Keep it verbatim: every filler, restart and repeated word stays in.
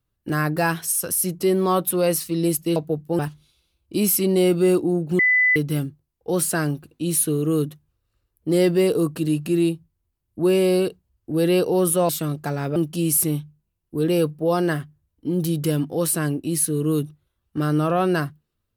na-aga site North West Philistine ọpụpụ mba isi n'ebe ugwu Edem Usang Iso Road n'ebe okirikiri wee were ụzọ Junction Calabar nke ise were pụọ na ndịda Usang Iso Road ma nọrọ na